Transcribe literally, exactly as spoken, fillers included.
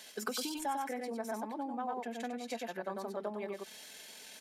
Z gościńca skręcił na samotną, mało uczęszczaną ścieżkę wiodącą do domu jego